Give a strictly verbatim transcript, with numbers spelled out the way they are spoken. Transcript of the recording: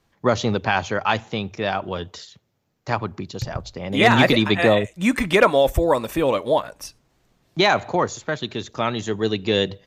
rushing the passer, I think that would that would be just outstanding. Yeah, and you I, could even I, go. You could get them all four on the field at once. Yeah, of course, especially because Clowney's a really good